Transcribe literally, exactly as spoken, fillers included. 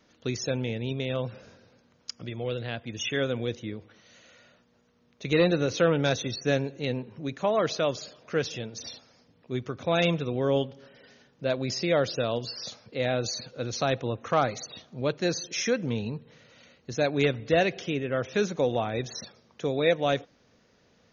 please send me an email. I'll be more than happy to share them with you. To get into the sermon message, then, in we call ourselves Christians. We proclaim to the world that we see ourselves as a disciple of Christ. What this should mean is that we have dedicated our physical lives to a way of life